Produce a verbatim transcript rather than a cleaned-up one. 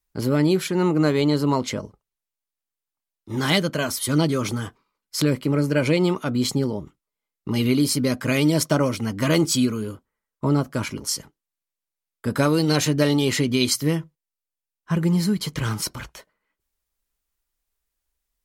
Звонивший на мгновение замолчал. «На этот раз все надежно», — с легким раздражением объяснил он. «Мы вели себя крайне осторожно, гарантирую». Он откашлялся. «Каковы наши дальнейшие действия?» «Организуйте транспорт»,